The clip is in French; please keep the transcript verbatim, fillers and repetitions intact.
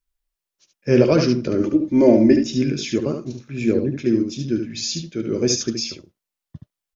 Elle rajoute un groupement méthyle sur un ou plusieurs nucléotides du site de restriction.